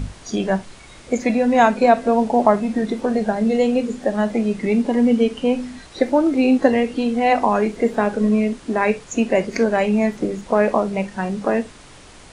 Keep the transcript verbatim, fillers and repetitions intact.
कीजिएगा। इस वीडियो में आगे आप लोगों को और भी ब्यूटीफुल डिज़ाइन मिलेंगे। जिस तरह से ये ग्रीन कलर में देखें, शिफॉन ग्रीन कलर की है और इसके साथ उन्होंने लाइट सी पैचेस लगाई हैं स्लीव्स पर और नेक लाइन पर।